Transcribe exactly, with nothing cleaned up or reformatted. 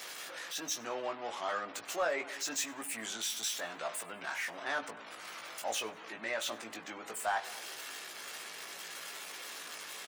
since no one will hire him to play since he refuses to stand up for the national anthem. Also, it may have something to do with the fact